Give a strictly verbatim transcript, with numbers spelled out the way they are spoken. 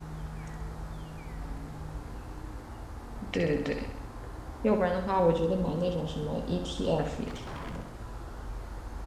对对对，要不然的话，我觉得买那种什么 E T F 也挺好的。